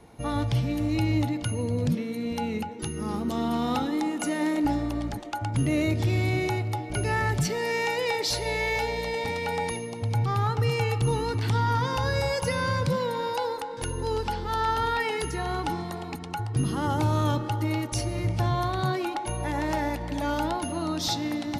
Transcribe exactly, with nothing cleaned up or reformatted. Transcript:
আখির কোণে আমায় যেন ডেকে গেছে সে, আমি কোথায় যাব কোথায় যাব ভাবতেছি তাই একলা বসে।